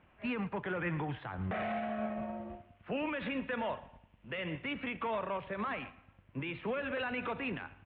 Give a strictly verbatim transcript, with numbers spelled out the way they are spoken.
Tiempo que lo vengo usando. Fume sin temor. Dentífrico Rosemay. Disuelve la nicotina.